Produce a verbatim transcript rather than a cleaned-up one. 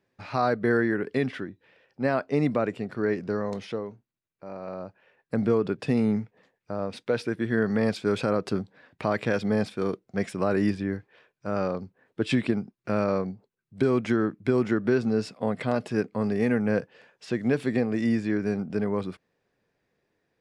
high barrier to entry. Now anybody can create their own show uh, and build a team, uh, especially if you're here in Mansfield. Shout out to Podcast Mansfield. Makes it a lot easier. Um, but you can um, build your build your business on content on the internet significantly easier than, than it was before.